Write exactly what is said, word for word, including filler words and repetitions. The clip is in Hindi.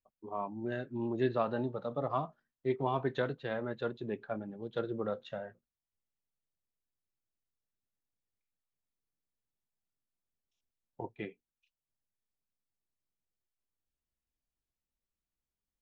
हाँ, मैं मुझे ज्यादा नहीं पता, पर हाँ, एक वहां पे चर्च है, मैं चर्च देखा है, मैंने वो चर्च बड़ा अच्छा है। ओके।